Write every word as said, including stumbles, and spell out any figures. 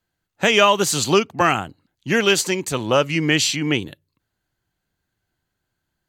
Hey, y'all, this is Luke Bryan. You're listening to Love You, Miss You, Mean It.